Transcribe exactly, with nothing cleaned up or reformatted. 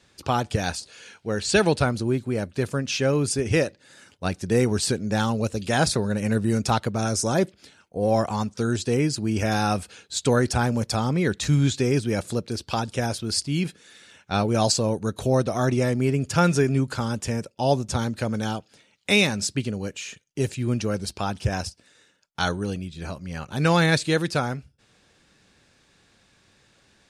podcast, where several times a week we have different shows that hit. Like today, we're sitting down with a guest, or we're going to interview and talk about his life. Or on Thursdays, we have Story Time with Tommy, or Tuesdays, we have Flip This Podcast with Steve. Uh, we also record the R D I meeting, tons of new content all the time coming out. And speaking of which, if you enjoy this podcast, I really need you to help me out. I know I ask you every time.